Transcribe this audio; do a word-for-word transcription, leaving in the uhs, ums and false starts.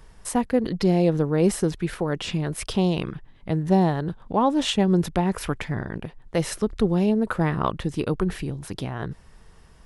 Second day of the races before a chance came, and then, while the showmen's backs were turned, they slipped away in the crowd to the open fields again.